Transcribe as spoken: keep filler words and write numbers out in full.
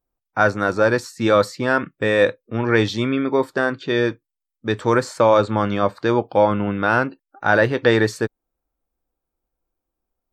از نظر سیاسی هم به اون رژیمی میگفتن که به طور سازمان یافته و قانونمند علیه غیر